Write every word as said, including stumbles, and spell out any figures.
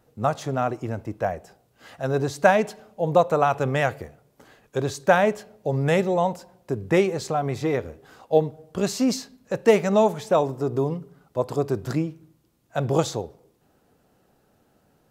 Nationale identiteit. En het is tijd om dat te laten merken. Het is tijd om Nederland te de-islamiseren. Om precies het tegenovergestelde te doen wat Rutte drie en Brussel